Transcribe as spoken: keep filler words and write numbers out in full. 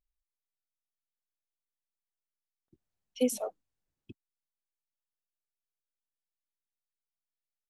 C'est ça.